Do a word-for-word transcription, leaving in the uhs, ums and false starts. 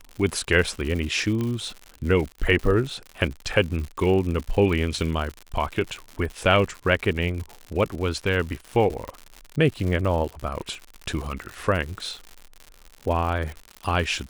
with scarcely any shoes, no papers, and ten gold Napoleons in my pocket, without reckoning what was there before, making in all about two hundred francs, why, I should